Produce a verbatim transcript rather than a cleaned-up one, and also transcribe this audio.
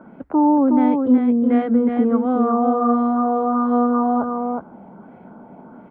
إلا ابتغاء